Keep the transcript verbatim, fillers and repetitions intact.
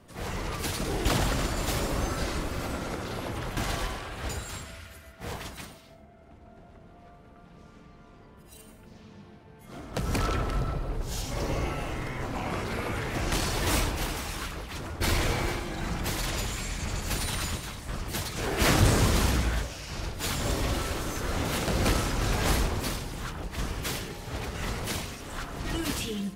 Blue team